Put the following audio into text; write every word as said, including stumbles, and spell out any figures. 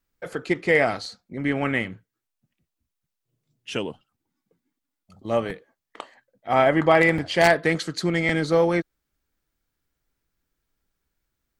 for Kid Chaos? Give me one name. Chilla. Love it. Uh, everybody in the chat, thanks for tuning in as always.